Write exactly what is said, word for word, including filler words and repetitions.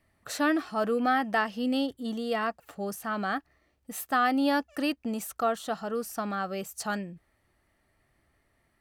क्षणहरूमा दाहिने इलियाक फोसामा स्थानीयकृत निष्कर्षहरू समावेश छन्।